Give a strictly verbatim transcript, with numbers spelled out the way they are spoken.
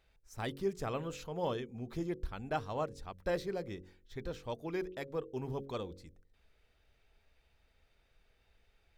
Cycle চালানোর সময় মুখে যে ঠাণ্ডা হাওয়ার ঝাপটা এসে লাগে সেটা সকলের একবার অনুভব করা উচিত।